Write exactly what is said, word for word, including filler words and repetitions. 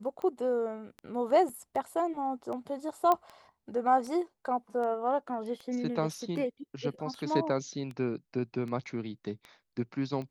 beaucoup de mauvaises personnes, on, on peut dire ça, de ma vie quand, euh, voilà, quand j'ai fini C'est un signe, l'université. Et tout. je Et pense que c'est franchement, un signe de, de, de maturité. De plus en